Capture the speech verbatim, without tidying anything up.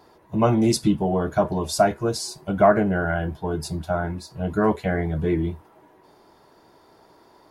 Among these people were a couple of cyclists, a gardener I employed sometimes, and a girl carrying a baby.